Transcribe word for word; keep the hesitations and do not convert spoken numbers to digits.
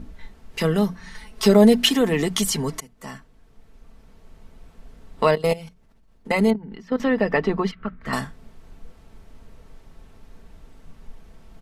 별로 결혼의 필요를 느끼지 못했다. 원래 나는 소설가가 되고 싶었다.